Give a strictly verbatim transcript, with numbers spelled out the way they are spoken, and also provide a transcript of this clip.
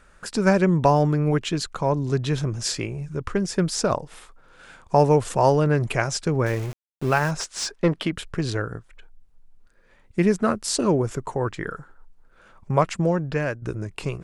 Next to that embalming which is called legitimacy, the prince himself, although fallen and cast away, lasts and keeps preserved. It is not so with the courtier, much more dead than the king.